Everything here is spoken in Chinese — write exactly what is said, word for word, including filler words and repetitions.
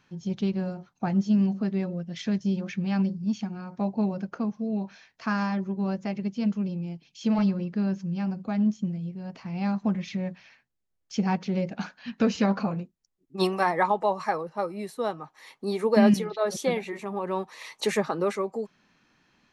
以及这个环境会对我的设计有什么样的影响啊？包括我的客户，他如果在这个建筑里面希望有一个怎么样的观景的一个台呀、或者是其他之类的，都需要考虑。明白，然后包括还有还有预算嘛，你如果要进嗯，入到是的，是的。现实生活中，就是很多时候顾